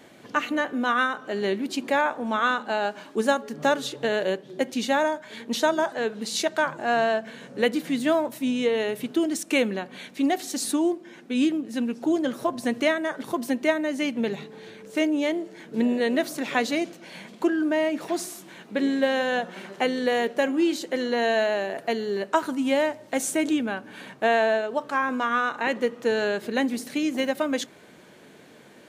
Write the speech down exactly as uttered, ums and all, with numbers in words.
احنا مع لوتيكا ومع وزاره الترج التجاره ان شاء الله باش يقع لا ديفوزيون في في تونس كامله في نفس السوم. يلزم يكون الخبز نتاعنا الخبز نتاعنا زايد ملح. ثانيا من نفس الحاجات كل ما يخص بالترويج الأغذية السليمة وقع مع عدة في الاندستري زي فما